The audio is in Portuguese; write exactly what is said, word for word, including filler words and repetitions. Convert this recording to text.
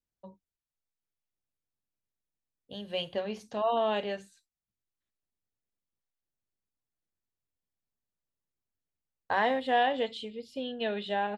Inventam histórias. Ah, eu já, já tive sim, eu já